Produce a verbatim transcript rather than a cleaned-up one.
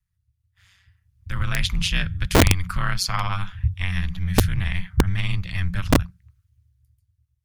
The relationship between Kurosawa and Mifune remained ambivalent.